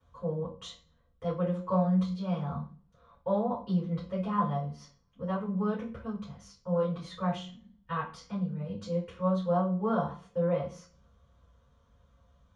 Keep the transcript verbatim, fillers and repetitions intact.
court, they would have gone to jail, or even to the gallows, without a word of protest or indiscretion. At any rate, it was well worth the risk.